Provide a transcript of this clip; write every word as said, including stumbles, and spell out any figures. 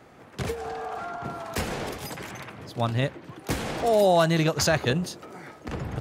It's one hit. Oh, I nearly got the second.